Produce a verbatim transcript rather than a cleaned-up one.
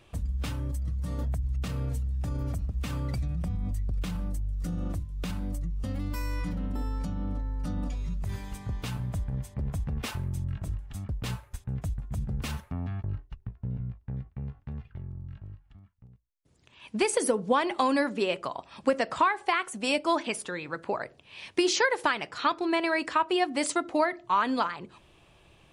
This is a one-owner vehicle with a Carfax Vehicle History Report. Be sure to find a complimentary copy of this report online